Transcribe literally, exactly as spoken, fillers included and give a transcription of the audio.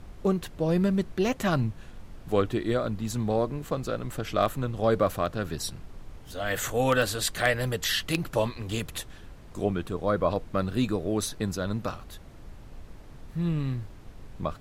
Und Bäume mit Blättern, wollte er an diesem Morgen von seinem verschlafenen Räubervater wissen. Sei froh, dass es keine mit Stinkbomben gibt, grummelte Räuberhauptmann rigoros in seinen Bart. Hm,